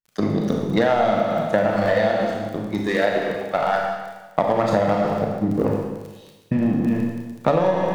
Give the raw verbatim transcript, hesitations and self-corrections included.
betul-betul ya jarak saya untuk gitu ya di permukaan apa masyarakat gitu. Hmm, hmm. Kalau